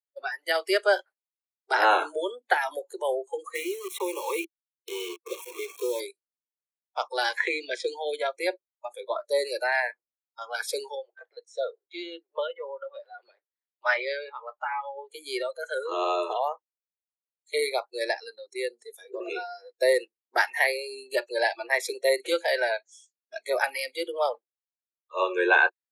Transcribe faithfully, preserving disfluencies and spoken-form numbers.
bạn giao tiếp á, bạn à. muốn tạo một cái bầu không khí sôi nổi thì bạn phải mỉm cười, hoặc là khi mà xưng hô giao tiếp bạn phải gọi tên người ta, hoặc là xưng hô một cách lịch sự, chứ mới vô đâu phải là mày mày ơi hoặc là tao cái gì đó các thứ à. đó. Khi gặp người lạ lần đầu tiên thì phải gọi okay. là tên. Bạn hay gặp người lạ bạn hay xưng tên trước hay là bạn kêu anh em trước đúng không? Ờ, người lạ